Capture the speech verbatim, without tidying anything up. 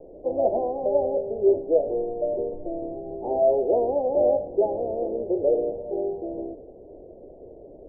from a happy day. I'll walk down the lane.